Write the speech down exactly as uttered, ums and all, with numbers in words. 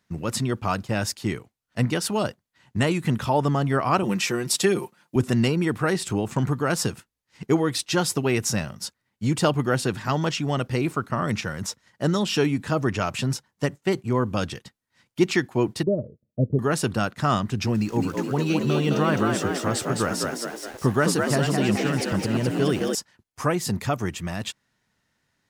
what's in your podcast queue. And guess what? Now you can call them on your auto insurance too with the Name Your Price tool from Progressive. It works just the way it sounds. You tell Progressive how much you want to pay for car insurance, and they'll show you coverage options that fit your budget. Get your quote today at Progressive dot com to join the over twenty-eight million drivers who trust Progressive. Progressive Casualty Insurance Company and Affiliates. Price and coverage match.